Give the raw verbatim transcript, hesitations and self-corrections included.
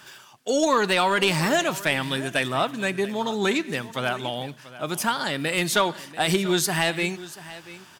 Or they already had a family that they loved and they didn't want to leave them for that long of a time. And so uh, he was having